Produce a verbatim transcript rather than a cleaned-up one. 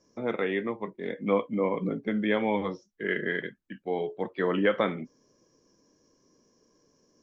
de reírnos porque no, no, no entendíamos, eh, tipo, por qué olía tan,